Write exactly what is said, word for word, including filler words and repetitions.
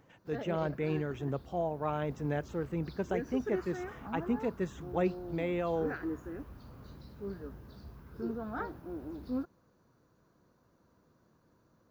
the John Boehners and the Paul Ryans and that sort of thing, because I think that this, I think that this white male.